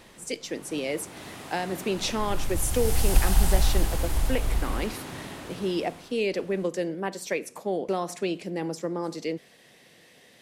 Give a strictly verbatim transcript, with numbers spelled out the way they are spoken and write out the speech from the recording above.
Constituency is, um, has been charged with stalking and possession of a flick knife. He appeared at Wimbledon Magistrates Court last week and then was remanded in